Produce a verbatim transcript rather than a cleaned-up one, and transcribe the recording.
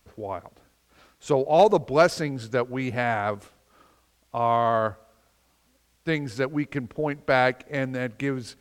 It's wild. So all the blessings that we have are things that we can point back, and that gives